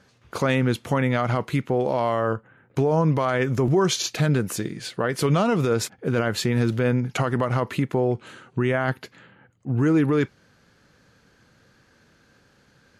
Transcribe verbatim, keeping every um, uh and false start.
claim is pointing out how people are blown by the worst tendencies, right? So none of this that I've seen has been talking about how people react really, really